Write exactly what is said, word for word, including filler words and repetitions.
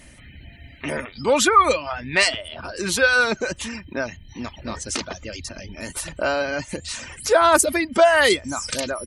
Bonjour, mère, je... Non, non, non, ça c'est pas terrible, ça. Euh... Tiens, ça fait une paye. Non, alors,